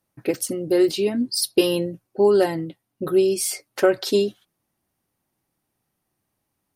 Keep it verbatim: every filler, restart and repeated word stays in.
Markets in Belgium, Spain, Poland, Greece, Turkey.